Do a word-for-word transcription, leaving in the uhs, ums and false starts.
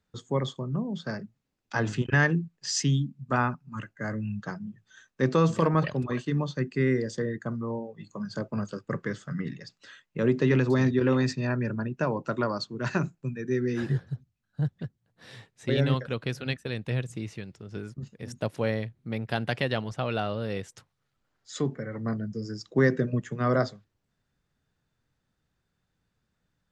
esfuerzo o no, o sea, al final sí va a marcar un cambio. De todas De formas, acuerdo. como dijimos, hay que hacer el cambio y comenzar con nuestras propias familias. Y ahorita yo les voy a, yo le voy a enseñar a mi hermanita a botar la basura donde debe ir. Sí, Oye, no, amiga. creo que es un excelente ejercicio. Entonces, Ujú. esta fue, me encanta que hayamos hablado de esto. Súper, hermano. Entonces, cuídate mucho. Un abrazo.